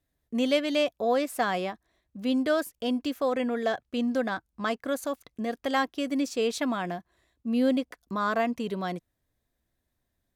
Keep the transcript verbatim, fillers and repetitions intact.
നിലവിലെ ഒഎസ് ആയ Windows NT ഫോറിനുള്ള പിന്തുണ മൈക്രോസോഫ്റ്റ് നിർത്തലാക്കിയതിന് ശേഷമാണ് മ്യൂനിക്ക് മാറാൻ തീരുമാനിച്ചത്.